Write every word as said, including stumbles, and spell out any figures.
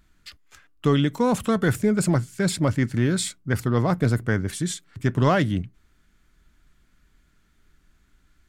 Το υλικό αυτό απευθύνεται σε μαθητές και μαθήτριες δευτεροβάθμιας εκπαίδευσης και προάγει